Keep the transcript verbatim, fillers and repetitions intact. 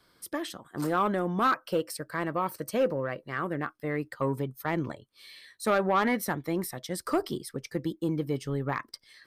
special. And we all know mock cakes are kind of off the table right now. They're not very COVID friendly. So I wanted something such as cookies, which could be individually wrapped.